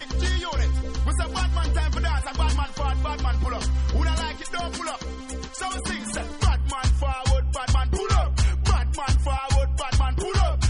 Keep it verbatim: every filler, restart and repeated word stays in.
G-Unit. We say bad man time for that. A bad man forward, bad man pull up. Who don't like it, don't pull up. So we sing, say, bad man forward, bad man pull up. Bad man forward, bad man pull up.